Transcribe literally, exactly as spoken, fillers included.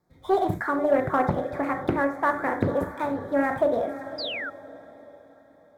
He is commonly reported to have killed Socrates and Euripides.